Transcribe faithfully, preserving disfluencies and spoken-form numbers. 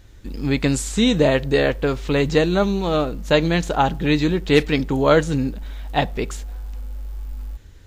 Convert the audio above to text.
we can see that that uh, flagellum uh, segments are gradually tapering towards apex.